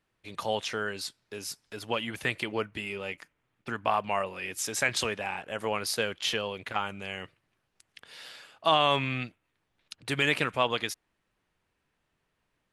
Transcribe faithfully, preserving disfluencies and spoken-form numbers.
culture is is is what you think it would be like through Bob Marley. It's essentially that. Everyone is so chill and kind there. Um, Dominican Republic is